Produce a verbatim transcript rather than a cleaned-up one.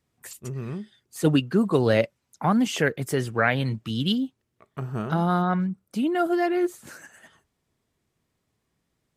Mm-hmm. So we Google it. On the shirt, it says Ryan Beatty. Uh-huh. Um, do you know who that is?